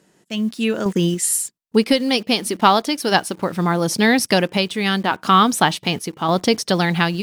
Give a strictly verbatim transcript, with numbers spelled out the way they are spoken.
Thank you, Elise. We couldn't make Pantsuit Politics without support from our listeners. Go to patreon.com slash pantsuitpolitics to learn how you